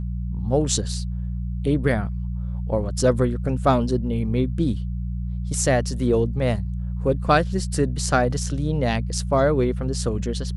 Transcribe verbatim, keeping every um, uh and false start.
"Moses, Abraham, or whatever your confounded name may be," he said to the old man, who had quietly stood beside his lean nag as far away from the soldiers as